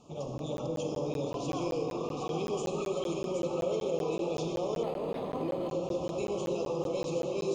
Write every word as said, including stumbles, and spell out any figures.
No, muy a próximos días. Así que, en el mismo sentido que lo dijimos la otra vez, lo dijimos ahora, lo repetimos en la conferencia de prensa.